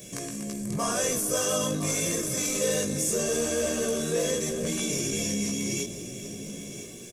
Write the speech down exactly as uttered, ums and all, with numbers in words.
My sound is the answer, let it be.